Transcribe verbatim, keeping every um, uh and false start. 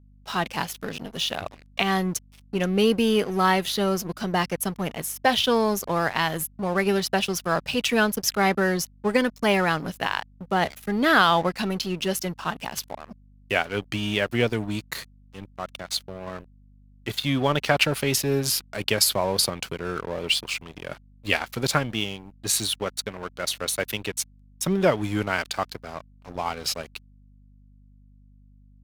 podcast version of the show. And, you know, maybe live shows will come back at some point as specials or as more regular specials for our Patreon subscribers. We're going to play around with that. But for now, we're coming to you just in podcast form. Yeah, it'll be every other week in podcast form. If you want to catch our faces, I guess follow us on Twitter or other social media. Yeah, for the time being, this is what's going to work best for us. I think it's something that we, you and I have talked about a lot is like